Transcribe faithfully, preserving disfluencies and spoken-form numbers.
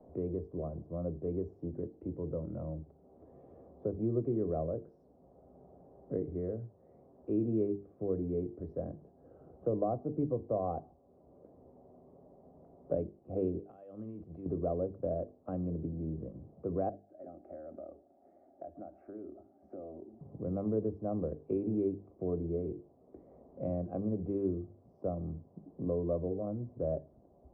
biggest ones, one of the biggest secrets people don't know. So if you look at your relics right here, eighty-eight, forty-eight percent. So lots of people thought, like, hey, I only need to do the relic that I'm going to be using. The rest I don't care about. That's not true. So remember this number, eighty-eight, forty-eight. And I'm going to do some low-level ones that